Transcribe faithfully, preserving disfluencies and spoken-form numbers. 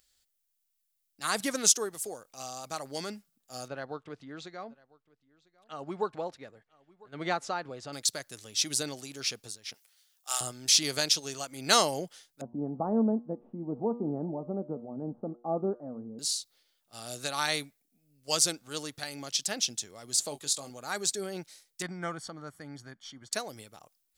Now, I've given the story before uh, about a woman uh, that I worked with years ago. Uh, we worked well together, and then we got sideways unexpectedly. She was in a leadership position. Um, she eventually let me know that the environment that she was working in wasn't a good one in some other areas uh, that I wasn't really paying much attention to. I was focused on what I was doing, didn't notice some of the things that she was telling me about.